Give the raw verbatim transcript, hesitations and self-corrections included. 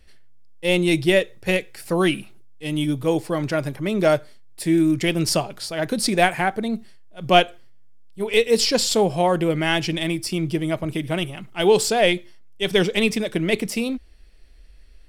and you get pick three, and you go from Jonathan Kuminga to Jalen Suggs. Like, I could see that happening, but you know, it, it's just so hard to imagine any team giving up on Cade Cunningham. I will say, if there's any team that could make a team,